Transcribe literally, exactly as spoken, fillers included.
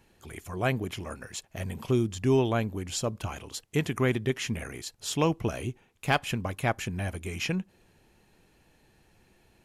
for language learners and includes dual language subtitles, integrated dictionaries, slow play, caption by caption navigation,